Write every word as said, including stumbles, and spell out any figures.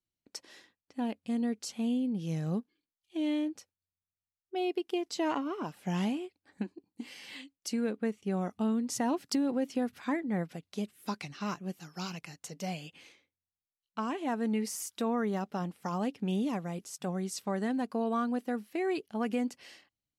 to entertain you and maybe get you off, right? Do it with your own self, do it with your partner, but get fucking hot with erotica today. I have a new story up on Frolic Me. I write stories for them that go along with their very elegant